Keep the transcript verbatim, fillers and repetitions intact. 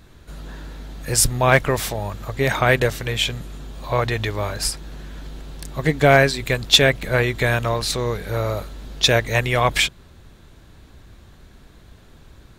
is microphone. Okay, high definition audio device. Okay guys, you can check uh, you can also uh, check any option